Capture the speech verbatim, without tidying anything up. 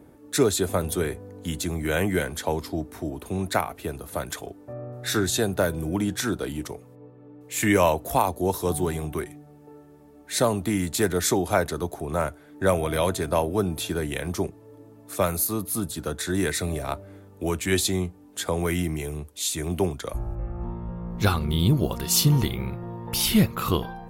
这些犯罪已经远远超出普通诈骗的范畴，是现代奴隶制的一种，需要跨国合作应对。上帝借着受害者的苦难，让我了解到问题的严重，反思自己的职业生涯，我决心成为一名行动者。让你我的心灵片刻